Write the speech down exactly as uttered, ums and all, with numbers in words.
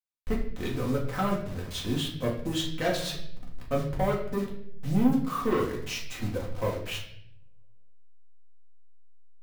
depicted on the countenances of his guests imparted new courage to the host.